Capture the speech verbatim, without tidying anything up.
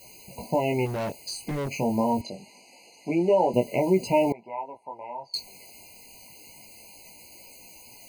climbing that spiritual mountain. We know that every time we gather for Mass,